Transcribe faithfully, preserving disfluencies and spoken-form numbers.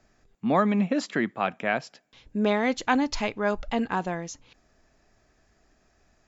Mormon History Podcast, Marriage on a Tightrope, and others.